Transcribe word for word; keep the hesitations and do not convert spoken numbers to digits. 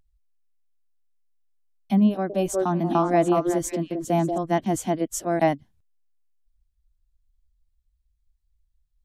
Any or based on an already existent example that has had its or ed.